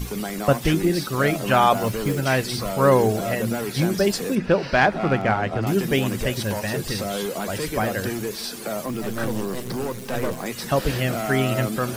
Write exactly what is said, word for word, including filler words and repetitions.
but they did a great job of humanizing Crow, and you basically felt bad for the guy because he was being taken advantage by Spider, and then helping him, freeing him from